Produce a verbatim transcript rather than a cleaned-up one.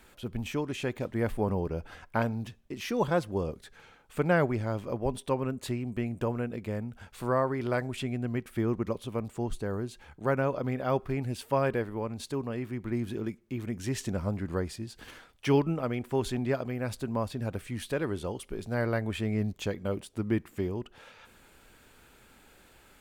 So I've been sure to shake up the F one order, and it sure has worked. For now, we have a once-dominant team being dominant again, Ferrari languishing in the midfield with lots of unforced errors. Renault, I mean, Alpine has fired everyone and still naively believes it will even exist in one hundred races. Jordan, I mean, Force India, I mean, Aston Martin had a few stellar results, but is now languishing in, check notes, the midfield.